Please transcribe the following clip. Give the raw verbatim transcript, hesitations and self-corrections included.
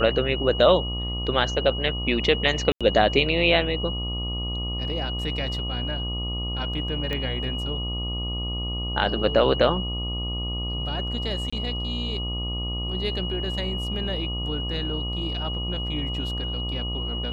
थोड़ा तो मेरे को बताओ। तुम आज तक अपने फ्यूचर प्लान्स कभी बताते ही नहीं हो यार मेरे को। अरे आपसे क्या छुपाना, आप ही तो मेरे गाइडेंस हो। हाँ तो बताओ तो बताओ। बात कुछ ऐसी है कि मुझे कंप्यूटर साइंस में ना, एक बोलते हैं लोग कि आप अपना फील्ड चूज कर लो कि आपको वेब